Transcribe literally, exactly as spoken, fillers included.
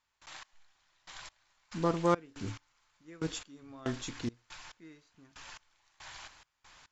барбарики девочки и мальчики песня.